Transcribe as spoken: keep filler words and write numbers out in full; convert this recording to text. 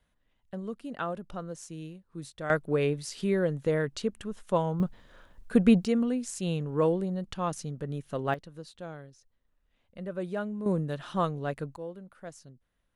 and looking out upon the sea, whose dark waves, here and there tipped with foam, could be dimly seen rolling and tossing beneath the light of the stars, and of a young moon that hung like a golden crescent